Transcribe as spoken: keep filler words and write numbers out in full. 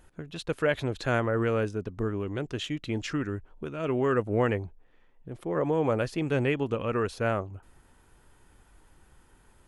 For just a fraction of time I realized that the burglar meant to shoot the intruder without a word of warning, and for a moment I seemed unable to utter a sound.